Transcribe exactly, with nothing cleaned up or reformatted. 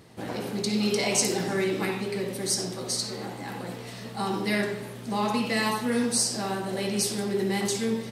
If we do need to exit in a hurry, it might be good for some folks to go out that way. Um, there are lobby bathrooms, uh, the ladies' room and the men's room.